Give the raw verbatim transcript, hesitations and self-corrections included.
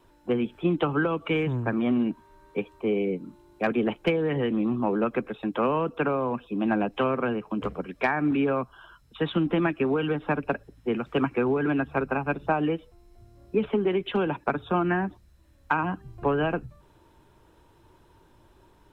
de distintos bloques, mm. también este Gabriela Esteves de mi mismo bloque presentó otro, Jimena Latorre de Juntos por el Cambio. O sea, es un tema que vuelve a ser, tra- de los temas que vuelven a ser transversales, y es el derecho de las personas a poder